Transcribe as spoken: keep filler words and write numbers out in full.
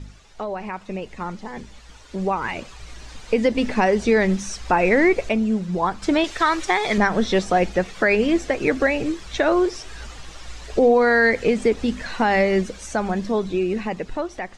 oh, I have to make content. Why? Is it because you're inspired and you want to make content and that was just like the phrase that your brain chose? Or is it because someone told you you had to post X